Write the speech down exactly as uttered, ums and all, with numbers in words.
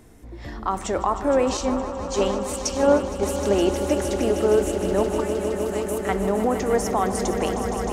After operation, Jane still displayed fixed pupils, no and no motor response to pain.